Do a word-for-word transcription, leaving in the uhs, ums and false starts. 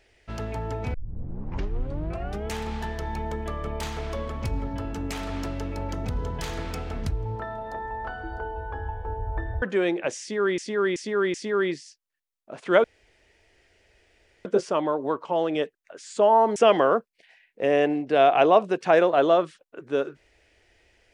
We're doing a series, series, series, series uh, throughout the summer. We're calling it Psalm Summer. And uh, I love the title. I love the